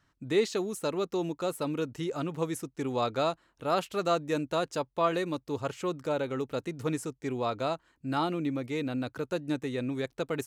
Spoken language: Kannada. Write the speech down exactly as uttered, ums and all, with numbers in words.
ದೇಶವು ಸರ್ವತೋಮುಖ ಸಮೃದ್ಧಿ ಅನುಭವಿಸುತ್ತಿರುವಾಗ, ರಾಷ್ಟ್ರದಾದ್ಯಂತ ಚಪ್ಪಾಳೆ ಮತ್ತು ಹರ್ಷೋದ್ಗಾರಗಳು ಪ್ರತಿಧ್ವನಿಸುತ್ತಿರುವಾಗ ನಾನು ನಿಮಗೆ ನನ್ನ ಕೃತಜ್ಞತೆಯನ್ನು ವ್ಯಕ್ತಪಡಿಸುತ್ತೇನೆ.